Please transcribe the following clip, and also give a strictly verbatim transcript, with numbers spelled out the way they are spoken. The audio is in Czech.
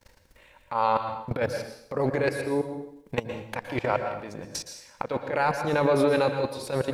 A bez progresu není taky žádný biznes. A to krásně navazuje na to, co jsem říkal.